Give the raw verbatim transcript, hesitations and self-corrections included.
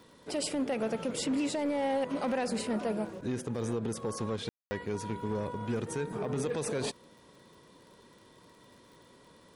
Ojca Świętego, takie przybliżenie obrazu świętego. Jest to bardzo dobry sposób właśnie takiego zwykłego odbiorcy, aby zapoznać